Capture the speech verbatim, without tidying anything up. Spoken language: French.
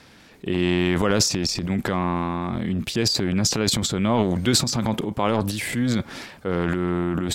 Et voilà, c'est, c'est donc un, une pièce, une installation sonore où deux cent cinquante haut-parleurs diffusent euh, le, le